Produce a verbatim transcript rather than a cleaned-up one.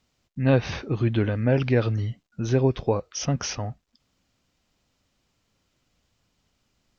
neuf rue de la Malgarnie, zéro trois, cinq cents